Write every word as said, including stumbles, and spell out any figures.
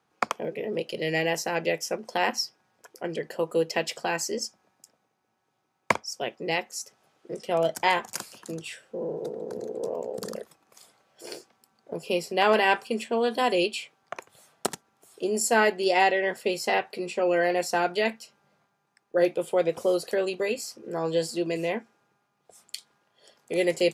Now we're going to make it an N S object subclass under Cocoa Touch classes. Select Next and call it App Controller. Okay, so now in app controller.h, inside the add interface app controller N S object, right before the close curly brace, and I'll just zoom in there, you're going to type